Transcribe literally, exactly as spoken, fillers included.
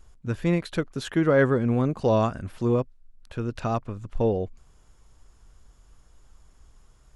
The phoenix took the screwdriver in one claw and flew up to the top of the pole.